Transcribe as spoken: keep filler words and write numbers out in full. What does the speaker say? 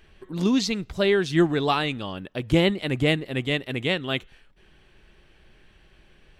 losing players you're relying on again and again and again and again. Like,